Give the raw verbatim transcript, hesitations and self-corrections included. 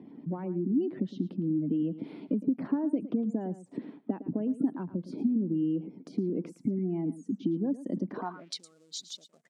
why you need Christian community is because it gives us that place and opportunity to experience Jesus and to come into a relationship with